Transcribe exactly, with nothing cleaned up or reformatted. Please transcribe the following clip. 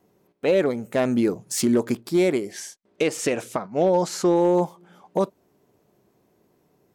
Pero en cambio, si lo que quieres es ser famoso, o